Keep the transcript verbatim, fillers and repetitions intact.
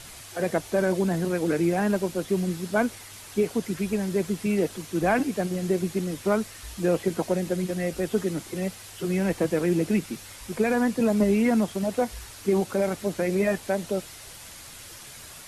para captar algunas irregularidades en la corporación municipal que justifiquen el déficit estructural y también déficit mensual de doscientos cuarenta millones de pesos que nos tiene sumido en esta terrible crisis. Y claramente las medidas no son otras que buscar las responsabilidades tanto